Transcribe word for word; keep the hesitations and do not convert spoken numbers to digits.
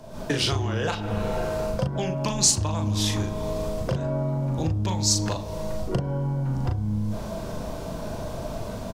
Ces gens-là, on ne pense pas, monsieur. On ne pense pas.